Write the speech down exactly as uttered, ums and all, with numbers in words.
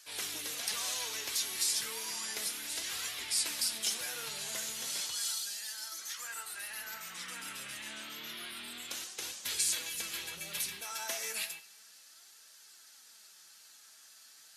When the going too strong, it takes adrenaline. So